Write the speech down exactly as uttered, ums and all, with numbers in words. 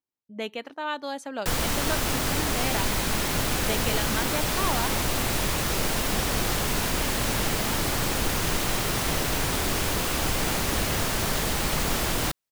¿de qué trataba todo ese blog? Ese blog simplemente era de que la amante estaba